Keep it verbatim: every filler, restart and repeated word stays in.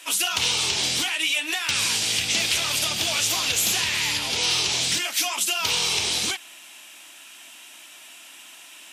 Ready or not, here comes the voice from the south. Here comes the